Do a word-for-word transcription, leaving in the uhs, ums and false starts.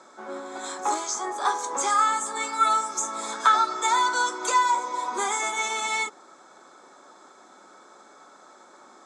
Visions of dazzling rooms I'll never get lit in.